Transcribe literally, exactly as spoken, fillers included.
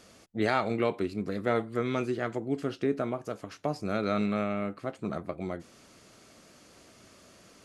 Ja, unglaublich. Und Wenn wenn man sich einfach gut versteht, dann macht es einfach Spaß, ne? Dann äh, quatscht man einfach immer